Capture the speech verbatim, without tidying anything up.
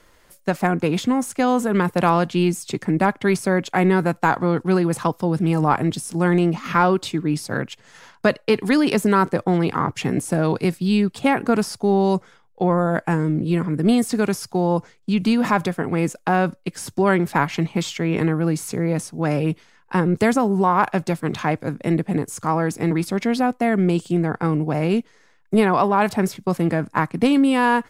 the foundational skills and methodologies to conduct research. I know that that really was helpful with me a lot in just learning how to research, but it really is not the only option. So if you can't go to school or um, you don't have the means to go to school, you do have different ways of exploring fashion history in a really serious way. Um, there's a lot of different type of independent scholars and researchers out there making their own way. You know, a lot of times people think of academia